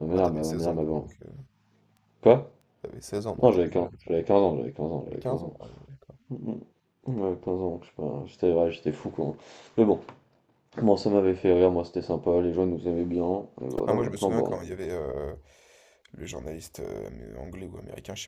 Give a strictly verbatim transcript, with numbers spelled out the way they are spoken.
Ma Ah, mère, t'avais ma seize mère ans, m'avait. donc euh, Quoi? t'avais seize ans, Non, donc j'avais quinze, t'avais j'avais quinze ans, j'avais quinze ans, j'avais quinze quinze ans. ans. Ah oui, d'accord. Mm, mm. Ouais, quinze ans, donc je sais pas, j'étais ouais, j'étais fou quoi. Mais bon, bon, ça m'avait fait rire, moi c'était sympa, les gens ils nous aimaient bien, et Ah, voilà, moi je me maintenant souviens quand bon. il y avait euh, le journaliste euh, anglais ou américain, je